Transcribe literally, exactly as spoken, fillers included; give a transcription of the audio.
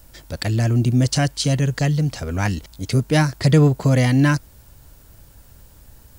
በቀላሉ እንዲመቻች ያደርጋልም ተብሏል። ኢትዮጵያ ከደቡብ ኮሪያና